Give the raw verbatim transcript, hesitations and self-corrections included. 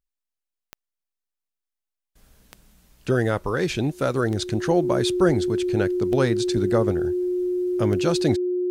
During operation, feathering is controlled by springs which connect the blades to the governor. I'm adjusting